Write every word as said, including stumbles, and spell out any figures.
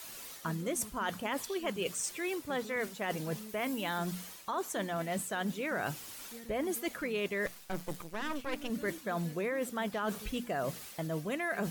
On this podcast, we had the extreme pleasure of chatting with Ben Young, also known as Sanjira. Ben is the creator of the groundbreaking brick film Where Is My Dog Pico, and the winner of